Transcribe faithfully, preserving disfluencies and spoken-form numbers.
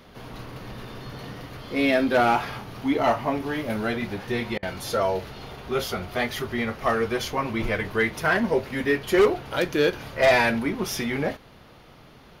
And uh, we are hungry and ready to dig in. So listen, thanks for being a part of this one. We had a great time. Hope you did too. I did. And we will see you next